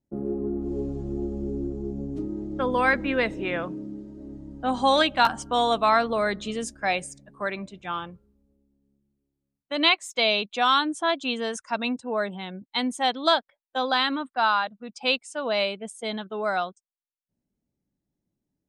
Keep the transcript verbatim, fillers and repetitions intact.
The Lord be with you. The Holy Gospel of our Lord Jesus Christ according to John. The next day, John saw Jesus coming toward him and said, "Look, the Lamb of God who takes away the sin of the world."